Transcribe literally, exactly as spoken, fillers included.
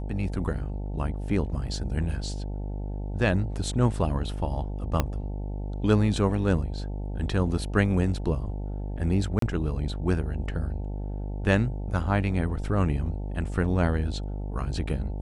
beneath the ground like field mice in their nests. Then the snowflowers fall above them, lilies over lilies, until the spring winds blow, and these winter lilies wither in turn. Then the hiding erythronium and fritillarias rise again,